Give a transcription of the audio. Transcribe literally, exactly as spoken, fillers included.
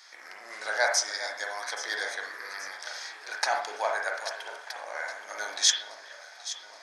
I ragazzi devono capire che mh, il campo è uguale dappertutto, eh? Non è un discorso.